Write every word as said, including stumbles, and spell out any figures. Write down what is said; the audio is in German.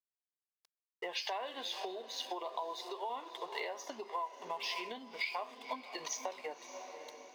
Der Stall des Hofs wurde ausgeräumt und erste gebrauchte Maschinen beschafft und installiert.